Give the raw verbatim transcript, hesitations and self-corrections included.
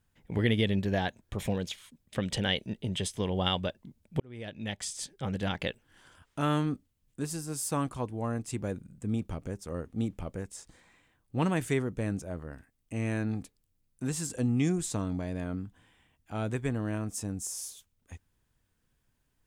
We're going to get into that performance f- from tonight in, in just a little while, but what do we got next on the docket? Um, this is a song called Warranty by the Meat Puppets, or Meat Puppets, one of my favorite bands ever. And this is a new song by them. Uh, they've been around since